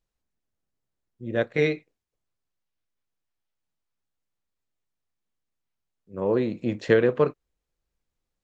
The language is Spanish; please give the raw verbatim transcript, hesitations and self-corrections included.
Mira que, no, y, y chévere porque